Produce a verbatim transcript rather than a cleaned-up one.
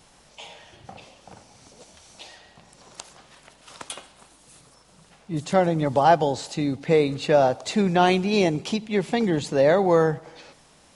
You turn in your Bibles to page uh, two ninety and keep your fingers there. We're